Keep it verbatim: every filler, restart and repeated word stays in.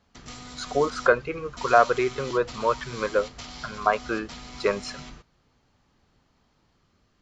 Scholes continued collaborating with Merton Miller and Michael Jensen.